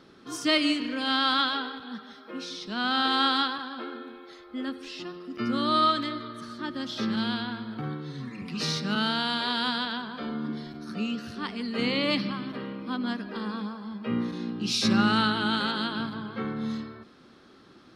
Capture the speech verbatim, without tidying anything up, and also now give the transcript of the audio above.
צעירה, אישה, לבשה כותונת חדשה, גישה, חייכה אליה המראה, אישה